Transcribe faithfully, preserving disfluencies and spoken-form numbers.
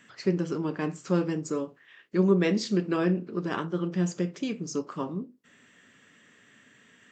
Ich finde das immer ganz toll, wenn so junge Menschen mit neuen oder anderen Perspektiven so kommen.